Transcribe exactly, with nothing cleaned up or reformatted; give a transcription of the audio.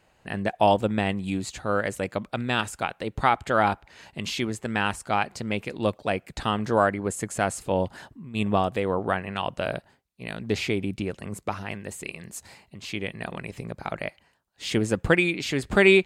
and that all the men used her as like a, a mascot. They propped her up and she was the mascot to make it look like Tom Girardi was successful. Meanwhile, they were running all the, you know, the shady dealings behind the scenes, and she didn't know anything about it. She was a pretty, she was pretty